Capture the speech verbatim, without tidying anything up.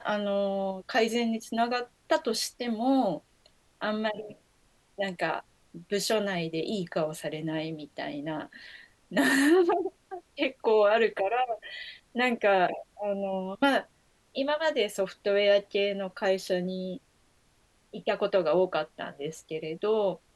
あの、改善につながったとしても、あんまりなんか部署内でいい顔されないみたいな、な結構あるから、なんか、あの、まあ、今までソフトウェア系の会社にいたことが多かったんですけれど、